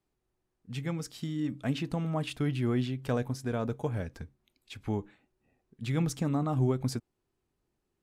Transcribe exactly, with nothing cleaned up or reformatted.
Digamos que a gente toma uma atitude hoje que ela é considerada correta. Tipo, digamos que andar na rua é considerado